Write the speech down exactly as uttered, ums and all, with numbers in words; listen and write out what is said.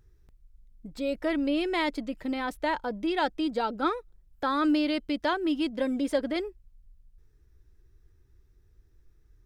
जेकर में मैच दिक्खने आस्तै अद्धी राती जागां तां मेरे पिता मिगी द्रंडी सकदे न।